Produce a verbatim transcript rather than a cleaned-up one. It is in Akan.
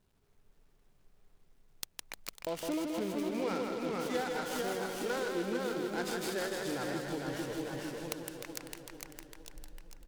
Ɔsono tuntum a ɔtia aso na enufu ahyehyɛ gyina bepɔ bi so.